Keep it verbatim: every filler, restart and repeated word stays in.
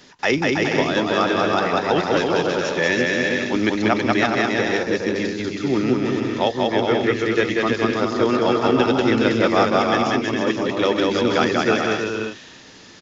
eigentlich vor allem gerade bei Haushaltsstellen und mit knappen Mehrheiten dieses zu tun, brauchen wir wirklich wieder die Konzentration auf andere Themen, das erwarten Menschen von euch, und ich glaube, die sind geil.